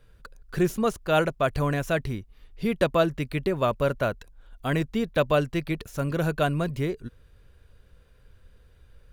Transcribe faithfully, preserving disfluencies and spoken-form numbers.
Christmas card पाठवण्यासाठी ही टपाल तिकिटे वापरतात आणि ती टपाल तिकीट संग्रहकांमध्ये.